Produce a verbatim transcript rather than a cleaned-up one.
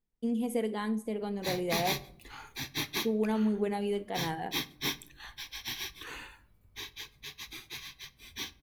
finge ser gángster cuando en realidad tuvo una muy buena vida en Canadá.